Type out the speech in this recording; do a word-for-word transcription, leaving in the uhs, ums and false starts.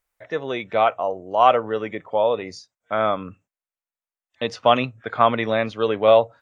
Actively got a lot of really good qualities. Um, it's funny. The comedy lands really well.